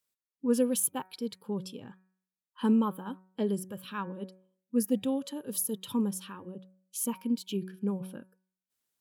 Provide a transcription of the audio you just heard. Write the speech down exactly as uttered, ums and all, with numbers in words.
was a respected courtier. Her mother, Elizabeth Howard, was the daughter of Sir Thomas Howard, second Duke of Norfolk.